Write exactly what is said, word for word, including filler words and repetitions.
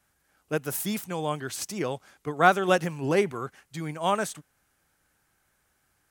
Let the thief no longer steal, but rather let him labor, doing honest